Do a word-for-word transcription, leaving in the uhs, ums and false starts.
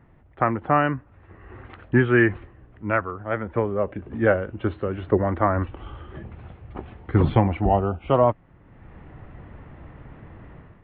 time to time. Usually never. I haven't filled it up yet, just uh, just the one time because of so much water. Shut off.